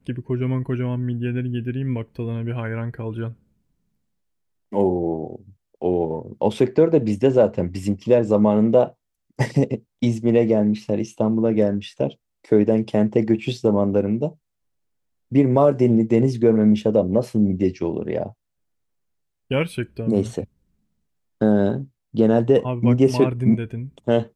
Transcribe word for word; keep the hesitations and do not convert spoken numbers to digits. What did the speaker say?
gibi kocaman kocaman midyeleri yedireyim bak tadına bir hayran kalacaksın. O o o sektör de bizde zaten. Bizimkiler zamanında İzmir'e gelmişler, İstanbul'a gelmişler. Köyden kente göçüş zamanlarında bir Mardinli deniz görmemiş adam nasıl midyeci olur ya? Gerçekten mi? Neyse. Ee, genelde Abi bak midye sö- Mardin dedin. Heh,